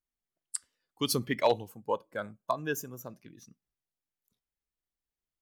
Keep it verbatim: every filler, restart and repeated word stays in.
kurz so ein Pick auch noch von Bord gegangen. Dann wäre es interessant gewesen.